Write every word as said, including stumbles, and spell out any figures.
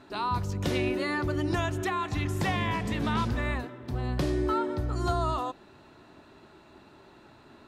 Intoxicated with a nostalgic scent in my bed.